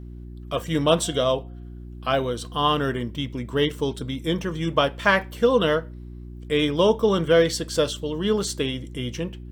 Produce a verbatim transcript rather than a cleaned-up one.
A few months ago, I was honored and deeply grateful to be interviewed by Pat Kilner, a local and very successful real estate agent